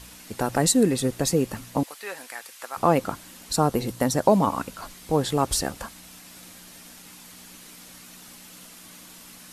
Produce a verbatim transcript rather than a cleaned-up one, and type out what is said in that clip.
tai syyllisyyttä siitä, onko työhön käytettävä aika, saati sitten se oma aika, pois lapselta.